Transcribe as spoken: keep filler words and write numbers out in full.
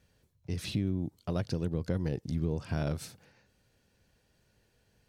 if you elect a Liberal government, you will have